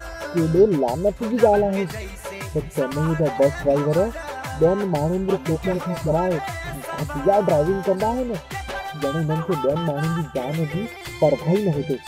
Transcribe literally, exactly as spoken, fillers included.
केॾो लानत जी ॻाल्हि आहे त चेन्नई जा बस ड्राइवर ॿियनि माण्हुनि जे पेट्रोल खां सवाइ घटिया ड्राइविंग कंदा आहिनि ॼण उन्हनि खे ॿियनि माण्हुनि जी जान जी परवाह ई न हुजे।